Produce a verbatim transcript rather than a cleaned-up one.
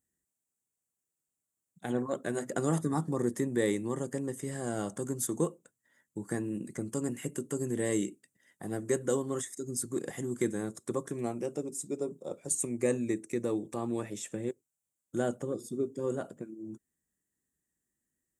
انا مر... انا انا رحت معاك مرتين باين. مره كنا فيها طاجن سجق، وكان كان طاجن حته طاجن رايق. انا بجد اول مره شفت طاجن سجق حلو كده. انا كنت باكل من عندها طاجن سجق ده ببقى بحسه مجلد كده وطعمه وحش، فاهم؟ لا الطبق السجق بتاعه لا كان.